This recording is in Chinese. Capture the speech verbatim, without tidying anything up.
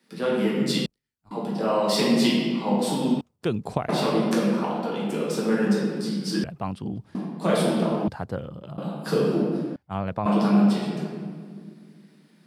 比较严谨，然后比较先进，然后速度更快、效率更好的一个身份认证的机制，来帮助快速导入他的呃客户，然后来帮助他们解决